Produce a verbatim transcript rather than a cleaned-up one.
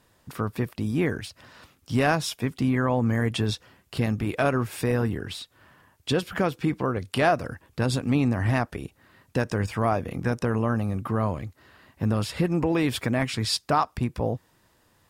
for fifty years. Yes, fifty-year-old marriages can be utter failures. Just because people are together doesn't mean they're happy, that they're thriving, that they're learning and growing. And those hidden beliefs can actually stop people